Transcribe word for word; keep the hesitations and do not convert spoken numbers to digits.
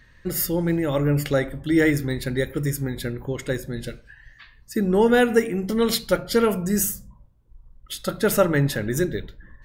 So many organs like plia is mentioned, yakriti is mentioned, costa is mentioned. See, nowhere the internal structure of these structures are mentioned, isn't it?